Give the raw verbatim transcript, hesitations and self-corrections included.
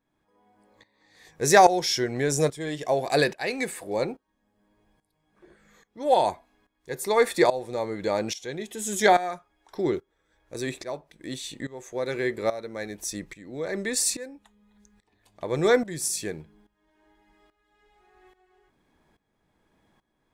Das ist ja auch schön. Mir ist natürlich auch alles eingefroren. Ja, jetzt läuft die Aufnahme wieder anständig. Das ist ja cool. Also ich glaube, ich überfordere gerade meine C P U ein bisschen. Aber nur ein bisschen.